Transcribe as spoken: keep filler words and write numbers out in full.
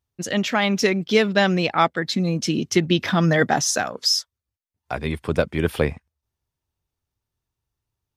and trying to give them the opportunity to become their best selves. I think you've put that beautifully.